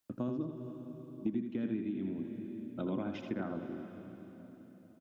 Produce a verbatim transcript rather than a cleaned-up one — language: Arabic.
طازة دي بتجري دي ايمون، فبروح اشتري على طول.